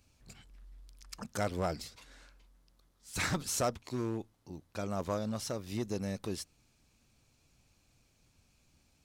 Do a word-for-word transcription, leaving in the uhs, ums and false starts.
Carvalho, sabe, sabe que o, o carnaval é a nossa vida, né? Coisa